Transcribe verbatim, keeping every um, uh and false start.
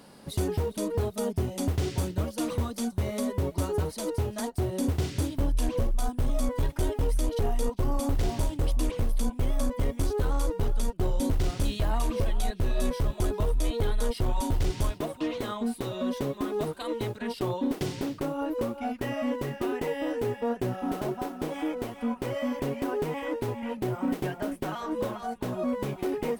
Сижу тут на воде, мой нож заходит в вену, в глазах все в темноте. И вот этот момент, я в крови встречаю Бога. Мой нож мой инструмент, я мечтал об этом долго. И я уже не дышу, мой Бог меня нашел. Мой Бог меня услышал, мой Бог ко мне пришел. Рукой в руки вены, порезы вода. Во мне нету веры, ее нету меня. Я достал нож с кухни, из